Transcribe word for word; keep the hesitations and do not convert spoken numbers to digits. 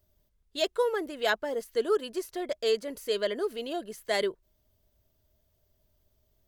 ఎక్కువ మంది వ్యాపారస్తులు రిజిస్టర్డ్ ఏజెంట్ సేవలను వినియోగిస్తారు.